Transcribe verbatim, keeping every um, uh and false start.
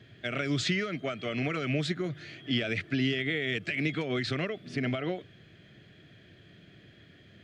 reducido en cuanto a número de músicos y a despliegue técnico y sonoro. Sin embargo,